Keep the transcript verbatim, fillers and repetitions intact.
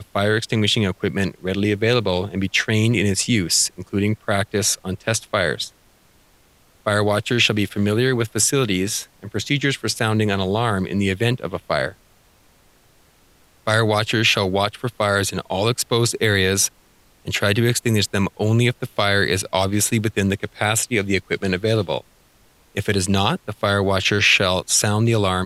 fire extinguishing equipment readily available and be trained in its use, including practice on test fires. Fire watchers shall be familiar with facilities and procedures for sounding an alarm in the event of a fire. Fire watchers shall watch for fires in all exposed areas and try to extinguish them only if the fire is obviously within the capacity of the equipment available. If it is not, the fire watcher shall sound the alarm